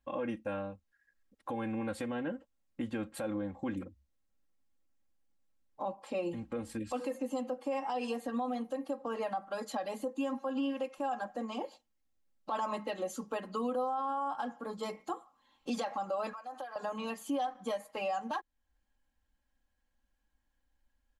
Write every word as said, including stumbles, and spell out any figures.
ahorita como en una semana y yo salgo en julio. Ok, porque Entonces, es que siento que ahí es el momento en que podrían aprovechar ese tiempo libre que van a tener para meterle súper duro a- al proyecto y ya cuando vuelvan a entrar a la universidad ya esté andando.